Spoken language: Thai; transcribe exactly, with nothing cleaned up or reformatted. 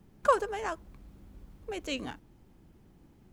เขาจะไม่รักไม่จริงอะ